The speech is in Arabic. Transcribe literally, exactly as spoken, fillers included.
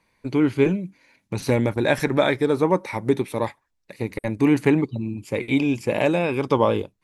طول الفيلم. بس لما في الاخر بقى كده ظبط حبيته بصراحه، لكن كان طول الفيلم كان سئيل سآلة غير طبيعيه.